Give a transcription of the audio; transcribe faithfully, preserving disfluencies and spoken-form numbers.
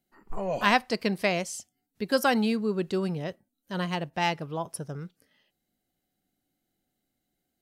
Oh. I have to confess, because I knew we were doing it and I had a bag of lots of them,